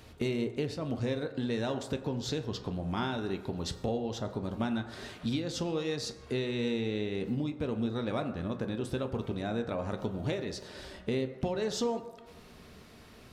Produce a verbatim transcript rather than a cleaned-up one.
eh, esa mujer le da a usted consejos como madre, como esposa, como hermana, y eso es eh, muy pero muy relevante, ¿no? Tener usted la oportunidad de trabajar con mujeres. Eh, por eso